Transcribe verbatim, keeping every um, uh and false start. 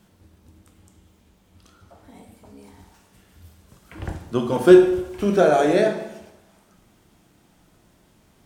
Ouais, c'est bien. Donc en fait, tout à l'arrière,